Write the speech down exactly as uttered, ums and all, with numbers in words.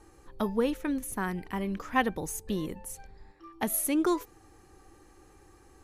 away from the sun at incredible speeds. A single